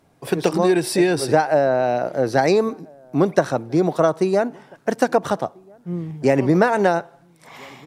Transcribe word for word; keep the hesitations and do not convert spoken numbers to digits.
في التقدير السياسي زعيم منتخب ديمقراطيا ارتكب خطأ. يعني بمعنى